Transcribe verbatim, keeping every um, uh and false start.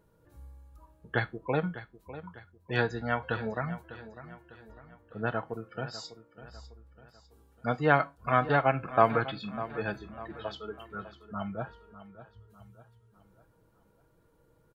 Udah aku klaim, udah aku klaim, udah aku T H C-nya udah ngurang, udah ngurang, udah ngurang. Bentar aku refresh, aku refresh, aku refresh. Nanti ya, nanti akan bertambah di sini T H C-nya di transfer juga nambah, nambah, nambah.